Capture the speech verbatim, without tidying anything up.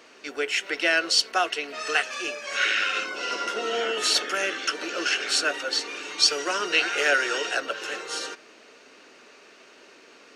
which began spouting black ink. The pool spread to the ocean surface, surrounding Ariel and the prince.